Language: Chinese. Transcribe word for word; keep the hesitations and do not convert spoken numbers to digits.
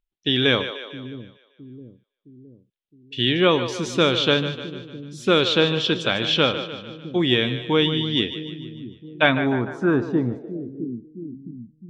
第六，皮肉是色身，色身是宅舍，不言归一也。但悟自性